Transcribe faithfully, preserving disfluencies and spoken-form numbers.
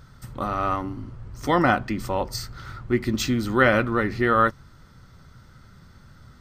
um, format defaults. We can choose red right here. Our